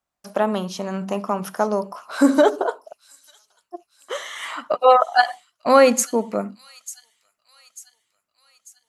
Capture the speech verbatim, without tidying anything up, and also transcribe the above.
Pra mente, né, não tem como, fica louco. Ô, a oi, desculpa.